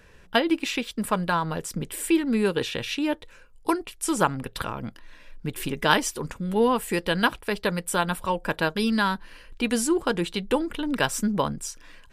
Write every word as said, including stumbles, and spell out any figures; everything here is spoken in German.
All die Geschichten von damals mit viel Mühe recherchiert und zusammengetragen. Mit viel Geist und Humor führt der Nachtwächter mit seiner Frau Katharina die Besucher durch die dunklen Gassen Bonns.